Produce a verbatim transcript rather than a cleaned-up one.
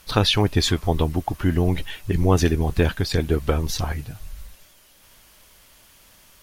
L'illustration était cependant beaucoup plus longue et moins élémentaire que celle de Burnside.